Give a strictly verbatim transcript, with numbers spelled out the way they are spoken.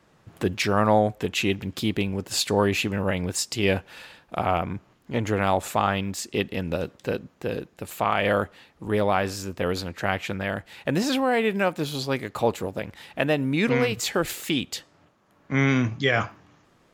the journal that she had been keeping with the story she'd been writing with Satya. Um, and Dranelle finds it in the, the, the, the fire, realizes that there was an attraction there. And this is where I didn't know if this was like a cultural thing. And then mutilates mm. her feet. Mm, yeah.